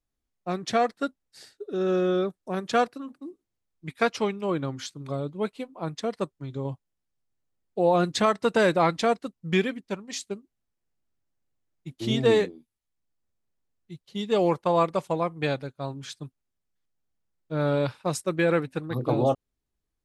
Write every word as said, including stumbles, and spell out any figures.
Uncharted e, Uncharted'ın birkaç oyununu oynamıştım galiba. Dur bakayım, Uncharted mıydı o? O Uncharted, evet, Uncharted biri bitirmiştim. ikiyi de Hmm. ikiyi de ortalarda falan bir yerde kalmıştım. Ee, aslında bir ara bitirmek Kanka bu lazım.